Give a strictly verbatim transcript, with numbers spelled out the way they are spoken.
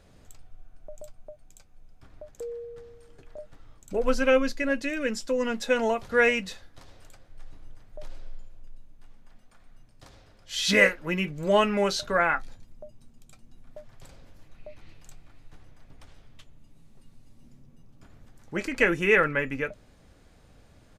What was it I was going to do? Install an internal upgrade? Shit, we need one more scrap. We could go here and maybe get...